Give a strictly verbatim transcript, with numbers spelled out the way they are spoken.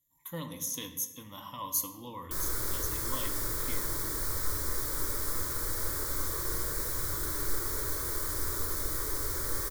currently sits in the House of Lords as a life peer.